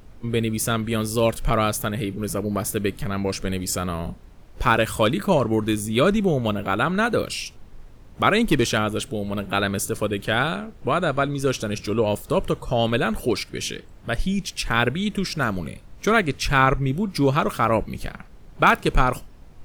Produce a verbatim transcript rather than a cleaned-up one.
بنویسن بیان زارت پرا از تن حیوان زبون بسته بکنن باش بنویسن ها. پر خالی کاربرد زیادی به عنوان قلم نداشت. برای اینکه بشه ازش به عنوان قلم استفاده کرد باید اول میذاشتنش جلو آفتاب تا کاملا خشک بشه و هیچ چربی توش نمونه، چون اگه چرب می بود جوهر رو خراب میکرد. بعد که پر